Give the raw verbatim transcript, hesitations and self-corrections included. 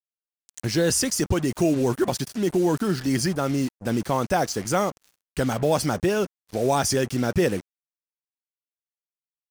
je sais que c'est pas des coworkers, parce que tous mes coworkers, je les ai dans mes, dans mes contacts. Par exemple, quand ma boss m'appelle, je vais voir c'est elle qui m'appelle.